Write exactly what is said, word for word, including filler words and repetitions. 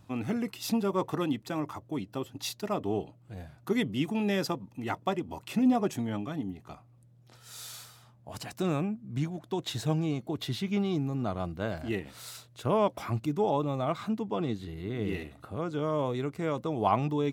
헨리 키신저가 그런 입장을 갖고 있다고 치더라도 네. 그게 미국 내에서 약발이 먹히느냐가 중요한 거 아닙니까? 어쨌든 미국도 지성이 있고 지식인이 있는 나라인데 예. 저 광기도 어느 날 한두 번이지 예. 그저 이렇게 어떤 왕도의